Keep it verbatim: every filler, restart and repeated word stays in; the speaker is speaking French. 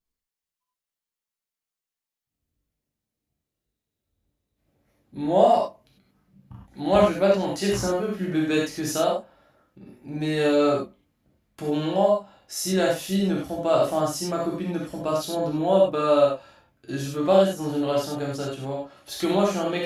Moi moi je vais pas te mentir, c'est un peu plus bébête que ça, mais heu, pour moi, si la fille ne prend pas enfin si ma copine ne prend pas soin de moi, bah, je veux pas rester dans une relation comme ça, tu vois? Parce que moi je suis un mec